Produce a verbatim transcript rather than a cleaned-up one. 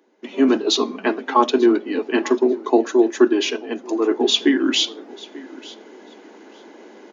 humanism and the continuity of integral cultural tradition in political spheres.